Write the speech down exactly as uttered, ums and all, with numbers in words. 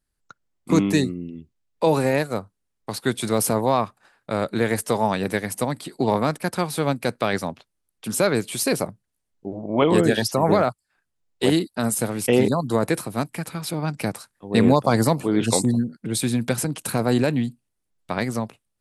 Côté Hmm. horaire, parce que tu dois savoir, euh, les restaurants, il y a des restaurants qui ouvrent vingt-quatre heures sur vingt-quatre, par exemple. Tu le savais, tu sais ça. Ouais, Il y a ouais, des ouais, je sais restaurants, bien. voilà. Ouais. Et un service Et, client doit être vingt-quatre heures sur vingt-quatre. Et ouais, moi, par bah, exemple, oui, oui, je je suis, comprends. je suis une personne qui travaille la nuit, par exemple.